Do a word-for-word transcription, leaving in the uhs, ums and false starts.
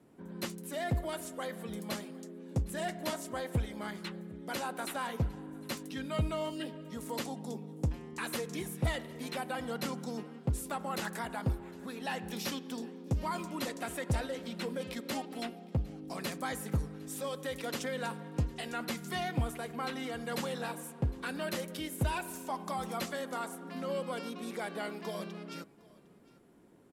Take what's rightfully mine. Take what's rightfully mine. But that aside, you don't know me, you for cuckoo. I say this head bigger than your duku. Stubborn academy, we like to shoot too. One bullet I say chale, it go make you poo poo. On a bicycle, so take your trailer. And I'll be famous like Mali and the Whalers. I know they kiss us, fuck all your favors. Nobody bigger than God.